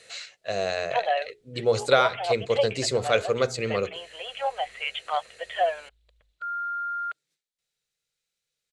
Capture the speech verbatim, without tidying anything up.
Ehm, Hello. dimostra che è importantissimo fare formazione in modo Please leave your message after the tone.